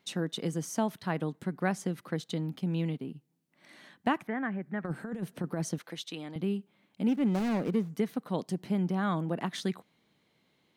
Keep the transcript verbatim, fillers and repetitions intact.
Church is a self-titled progressive Christian community. Back then, I had never heard of progressive Christianity, and even now, it is difficult to pin down what actually